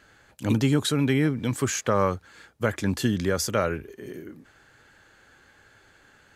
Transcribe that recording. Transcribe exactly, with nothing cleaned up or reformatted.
Ja, men det är ju också det är den första verkligen tydliga sådär...